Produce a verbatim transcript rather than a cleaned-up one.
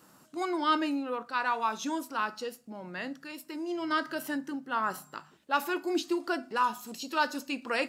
Spun oamenilor care au ajuns la acest moment că este minunat că se întâmplă asta. La fel cum știu că la sfârșitul acestui proiect